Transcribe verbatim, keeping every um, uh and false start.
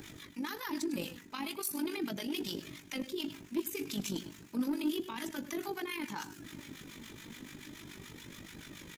नागार्जुन ने पारे को सोने में बदलने की तरकीब विकसित की थी। उन्होंने ही पारस पत्थर को बनाया था।